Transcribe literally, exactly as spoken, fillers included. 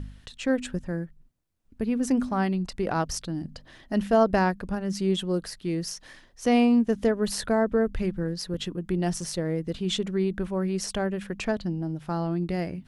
to church with her. But he was inclining to be obstinate, and fell back upon his usual excuse, saying that there were Scarborough papers which it would be necessary that he should read before he started for Tretton on the following day.